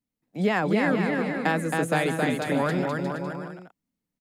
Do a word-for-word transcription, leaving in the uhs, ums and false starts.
Yeah, we yeah, are, yeah, as a society, pretty torn. torn.